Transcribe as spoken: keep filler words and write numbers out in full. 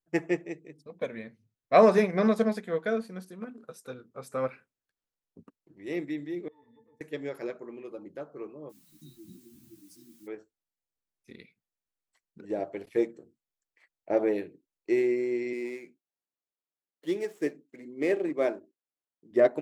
Súper bien. Vamos bien, no nos hemos equivocado, si no estoy mal, hasta el hasta ahora. Bien, bien, bien, güey. Pensé que ya me iba a jalar por lo menos la mitad, pero no. Pues, Sí. ya, perfecto. A ver, eh, ¿quién es el primer rival ya